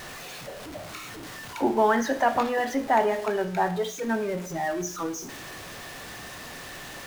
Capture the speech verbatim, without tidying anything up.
Jugó en su etapa universitaria con los Badgers de la Universidad de Wisconsin.